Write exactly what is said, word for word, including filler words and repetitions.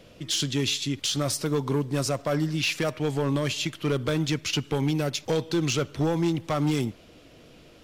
i trzydziestego trzynastego grudnia zapalili światło wolności, które będzie przypominać o tym, że płomień pamięci